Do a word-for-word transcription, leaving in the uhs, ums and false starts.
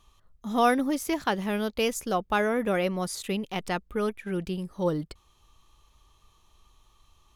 Horn হৈছে সাধাৰণতে স্লপাৰৰ দৰে মসৃণ এটা প্ৰ'ট্ৰুডিং হোল্ড।